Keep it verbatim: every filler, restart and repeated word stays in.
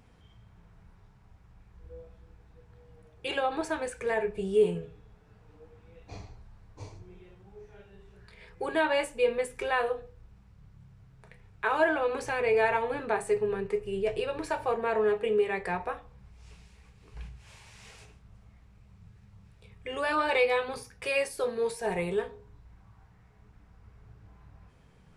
Y lo vamos a mezclar bien. Una vez bien mezclado, ahora lo vamos a agregar a un envase con mantequilla y vamos a formar una primera capa. Luego agregamos queso mozzarella.